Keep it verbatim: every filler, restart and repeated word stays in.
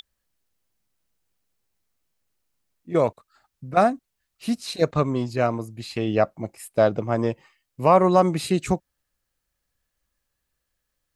Yok. Ben hiç yapamayacağımız bir şey yapmak isterdim. Hani var olan bir şeyi çok